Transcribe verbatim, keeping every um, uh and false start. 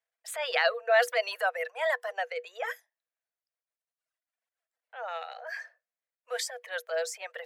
¿Sei, aún no has venido a verme a la panadería? Oh, vosotros dos siempre